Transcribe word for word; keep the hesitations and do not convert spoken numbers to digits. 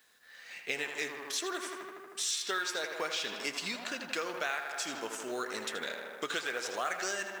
And it, it sort of stirs that question. If you could go back to before internet, because it has a lot of good